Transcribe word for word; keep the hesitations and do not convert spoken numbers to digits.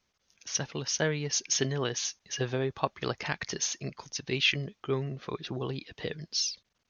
"Cephalocereus senilis" is a very popular cactus in cultivation, grown for its woolly appearance.